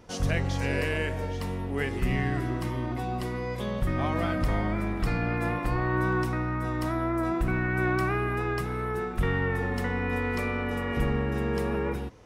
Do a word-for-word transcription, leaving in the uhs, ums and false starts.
Texas with you. All right, boy.